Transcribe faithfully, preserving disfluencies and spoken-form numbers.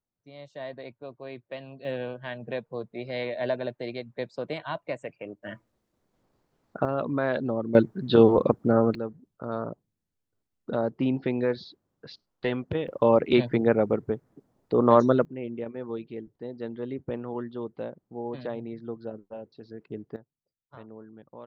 हैं शायद एक कोई पेन हैंड ग्रिप होती है, अलग अलग तरीके के ग्रिप्स होते हैं। आप कैसे खेलते हैं? हाँ, मैं नॉर्मल जो अपना मतलब अ, अ, तीन फिंगर्स स्टेम पे और एक हम्म। फिंगर रबर पे। तो अच्छा। नॉर्मल अपने इंडिया में वही खेलते हैं। जनरली पेन होल्ड जो होता है वो हम्म। हम्म। चाइनीज लोग ज्यादा अच्छे से खेलते हैं, हाँ। पेन होल्ड में। और